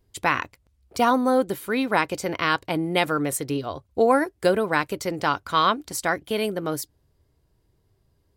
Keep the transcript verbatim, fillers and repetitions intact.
back. Download the free Rakuten app and never miss a deal. Or go to Rakuten dot com to start getting the most